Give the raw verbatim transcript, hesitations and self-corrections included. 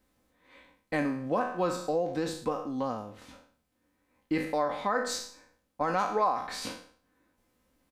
And what was all this but love? If our hearts are not rocks,